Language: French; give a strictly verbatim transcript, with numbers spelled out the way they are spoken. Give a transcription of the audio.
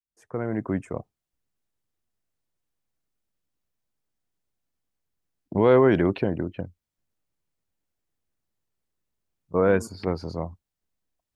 C'est quand même les couilles, tu vois. Ouais, ouais, il est ok, il est ok. Ouais, c'est ça, c'est ça.